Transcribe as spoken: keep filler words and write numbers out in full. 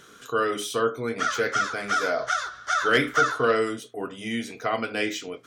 crows circling and checking things out. Great for crows or to use in combination with